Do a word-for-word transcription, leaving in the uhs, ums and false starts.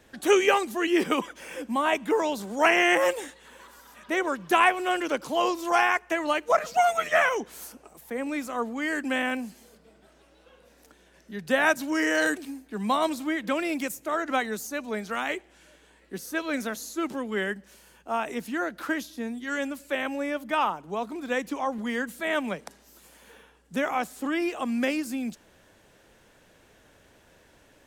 Too young for you. My girls ran. They were diving under the clothes rack. They were like, what is wrong with you? Families are weird, man. Your dad's weird. Your mom's weird. Don't even get started about your siblings, right? Your siblings are super weird. Uh, if you're a Christian, you're in the family of God. Welcome today to our weird family. There are three amazing